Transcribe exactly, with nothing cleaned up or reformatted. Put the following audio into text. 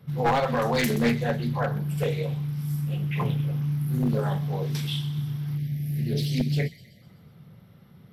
go out of our way to make that department fail and lose their employees. You just keep kicking